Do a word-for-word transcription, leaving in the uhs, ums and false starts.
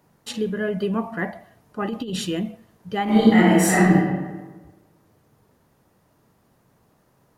Liberal Democrat politician Danny Ellison.